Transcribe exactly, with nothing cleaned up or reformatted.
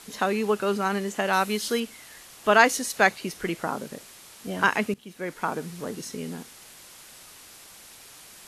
tell you what goes on in his head, obviously, but I suspect he's pretty proud of it. Yeah. I, I think he's very proud of his legacy in that.